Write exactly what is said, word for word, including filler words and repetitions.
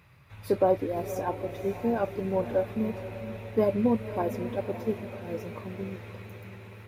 Sobald die erste Apotheke auf dem Mond öffnet, werden Mondpreise mit Apothekenpreisen kombiniert.